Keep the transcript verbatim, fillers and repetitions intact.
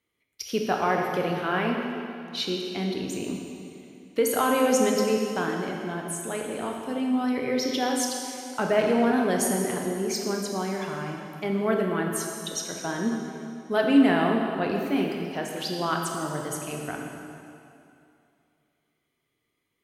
To keep the art of getting high chic and easy. This audio is meant to be fun, if not slightly off-putting while your ears adjust. I bet you'll want to listen at least once while you're high, and more than once, just for fun. Let me know what you think, because there's lots more where this came from.